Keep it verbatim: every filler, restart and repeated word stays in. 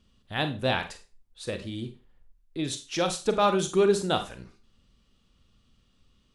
"And that," said he, "is just about as good as nothing."